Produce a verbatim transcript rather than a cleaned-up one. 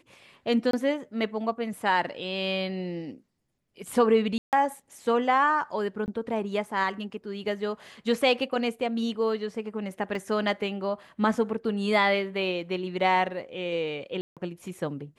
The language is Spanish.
Entonces me pongo a pensar en, ¿sobrevivirías sola o de pronto traerías a alguien que tú digas, yo, yo sé que con este amigo, yo sé que con esta persona tengo más oportunidades de, de librar eh, el apocalipsis zombie?